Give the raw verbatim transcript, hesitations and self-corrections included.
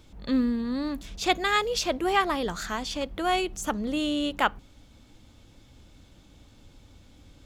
อืมเช็ดหน้านี่เช็ดด้วยอะไรเหรอคะเช็ดด้วยสำลีกับ